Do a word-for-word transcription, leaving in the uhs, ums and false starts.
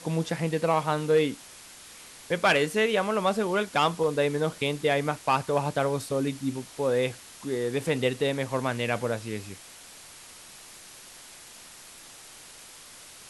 con mucha gente trabajando y me parece, digamos, lo más seguro el campo, donde hay menos gente, hay más pasto, vas a estar vos solo y tipo, podés eh, defenderte de mejor manera, por así decir.